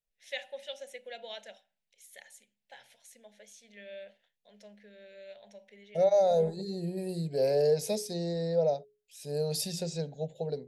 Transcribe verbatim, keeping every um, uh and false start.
faire confiance à ses collaborateurs. Et ça, c'est pas forcément facile euh, en tant que, en tant que P D G. Ah oui, oui, oui, ben ça c'est voilà. C'est aussi ça c'est le gros problème.